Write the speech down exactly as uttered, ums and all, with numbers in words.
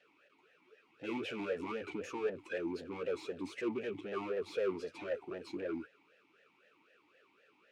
They usually have more control of things, but if a distributed memory of things attack once known,